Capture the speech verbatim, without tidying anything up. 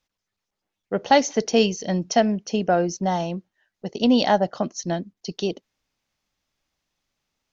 Replace the T's in Tim Tebow's name with any other consonant to get